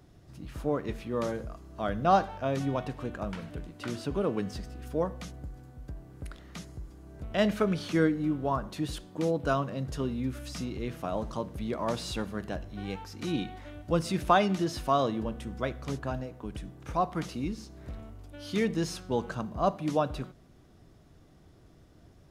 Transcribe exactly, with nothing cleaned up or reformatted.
For if you are not, uh, you want to click on Win thirty-two. So go to Win sixty-four. And from here, you want to scroll down until you see a file called V R server dot E X E. Once you find this file, you want to right click on it, go to Properties. Here, this will come up. You want to